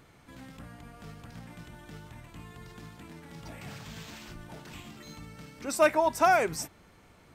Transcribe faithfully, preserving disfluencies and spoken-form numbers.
Just like old times.